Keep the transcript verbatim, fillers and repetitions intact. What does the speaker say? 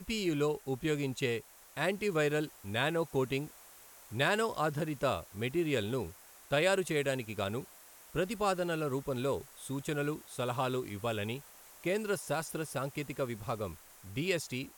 సిపియులో ఉపయోగించే antiviral nano coating, nano ఆధారిత మెటీరియల్ను తయారు చేయడానికి గాను ప్రతిపాదనల రూపంలో సూచనలు, సలహాలు ఇవ్వాలని కేంద్ర శాస్త్ర సాంకేతిక విభాగం డిఎస్టి